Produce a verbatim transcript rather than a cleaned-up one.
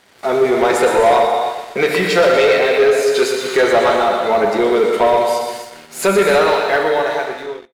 I'm leaving my step raw. In the future I may add this just because I might not want to deal with the problems. Something that I don't ever want to have to deal with.